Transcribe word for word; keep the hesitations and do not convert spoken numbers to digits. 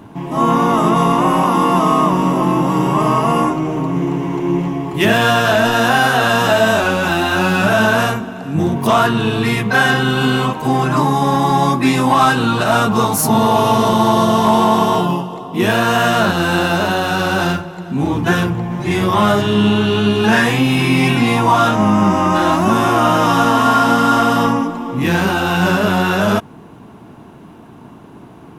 مقلب القلوب والأبصار يا مدبر الليل والنهار يا